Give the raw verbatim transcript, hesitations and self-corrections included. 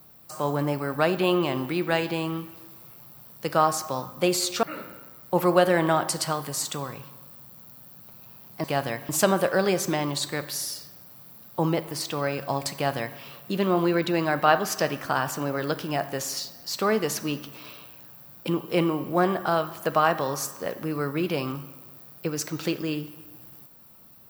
when they were writing and rewriting the gospel, they struggled over whether or not to tell this story. And together, and some of the earliest manuscripts omit the story altogether. Even when we were doing our Bible study class and we were looking at this story this week, in, in one of the Bibles that we were reading, it was completely